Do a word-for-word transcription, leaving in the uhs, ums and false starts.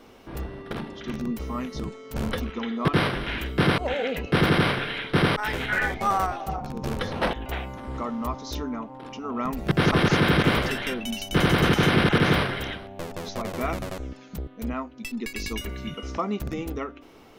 Still doing fine, so we'll keep going on. Oh! My grandma! So there's a garden officer. Now turn around, take care of these just like that. And now you can get the silver key. The funny thing, there